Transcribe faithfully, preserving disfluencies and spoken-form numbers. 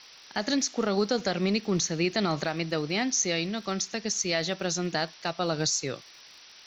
Ha transcorregut el termini concedit en el tràmit d'audiència i no consta que s'hi haja presentat cap al·legació.